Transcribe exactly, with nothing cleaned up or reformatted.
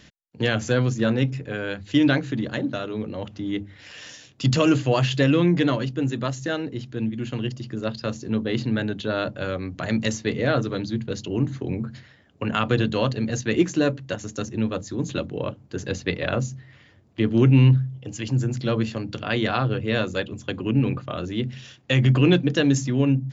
Ja, servus Yannick. Äh, vielen Dank für die Einladung und auch die, die tolle Vorstellung. Genau, ich bin Sebastian. Ich bin, wie du schon richtig gesagt hast, Innovation Manager ähm, beim S W R, also beim Südwestrundfunk, und arbeite dort im S W R X-Lab. Das ist das Innovationslabor des S W Rs. Wir wurden, inzwischen sind es glaube ich schon drei Jahre her, seit unserer Gründung quasi, äh, gegründet mit der Mission,